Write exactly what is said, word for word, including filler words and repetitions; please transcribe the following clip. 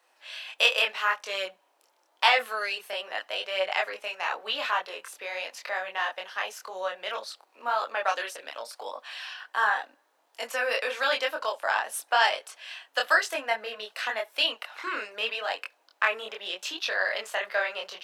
It impacted everything that they did, everything that we had to experience growing up in high school and middle school. Well, my brother's in middle school. Um, and so it was really difficult for us. But the first thing that made me kind of think, hmm, maybe like I need to be a teacher instead of going into